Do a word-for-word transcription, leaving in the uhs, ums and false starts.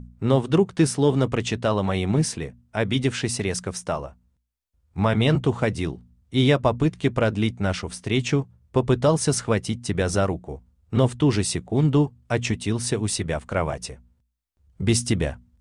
Но вдруг ты словно прочитала мои мысли, обидевшись, резко встала. Момент уходил, и я в попытке продлить нашу встречу попытался схватить тебя за руку, но в ту же секунду очутился у себя в кровати. Без тебя.